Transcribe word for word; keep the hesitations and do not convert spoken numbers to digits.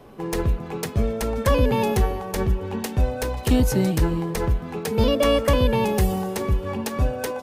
Kai ne ke ce ni dai kai ne